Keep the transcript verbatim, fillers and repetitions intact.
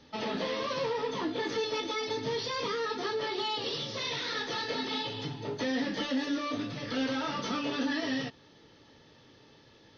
कहते हैं लोग खराब हम हैं।